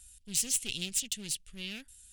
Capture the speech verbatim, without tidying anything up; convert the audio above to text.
Was this the answer to his prayer?